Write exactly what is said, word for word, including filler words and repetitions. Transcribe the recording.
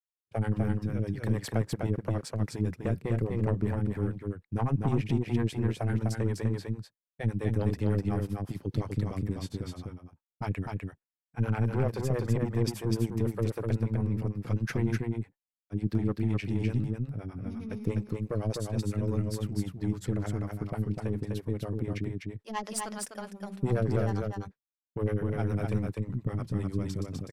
and uh, you can expect to be approximately a decade or more behind your, your non-PhD peers in your science savings, and they don't hear enough people talking about this uh, either. either. And I do have to say, maybe this really differs depending on what country you do your PhD in. Uh, I think for us in the Netherlands, we do sort of have a time savings with our PhD. Yeah, that's the most common. Yeah, yeah, exactly. Where I think, I think perhaps in the U S, it's like